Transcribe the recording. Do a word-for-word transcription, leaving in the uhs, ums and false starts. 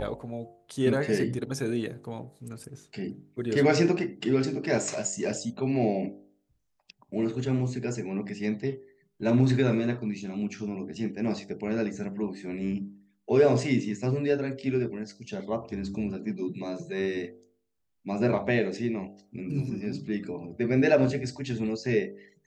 o como quiera Ok, sentirme ese día, como, no sé, es ok. Que curioso. igual siento que, que igual siento que as- así, así como uno escucha música según lo que siente, la música también la condiciona mucho uno lo que siente, ¿no? Si te pones la lista de reproducción y, o digamos, sí, si estás un día tranquilo y te pones a escuchar rap, tienes como esa actitud más de, más de rapero, ¿sí? No, no, no sé si me Ujú. explico. Depende de la música que escuches, uno se,